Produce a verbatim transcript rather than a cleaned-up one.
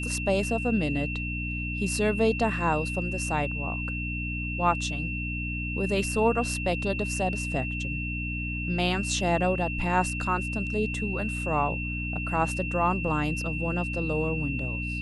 the space of a minute, he surveyed the house from the sidewalk, watching, with a sort of speculative satisfaction, a man's shadow that passed constantly to and fro across the drawn blinds of one of the lower windows.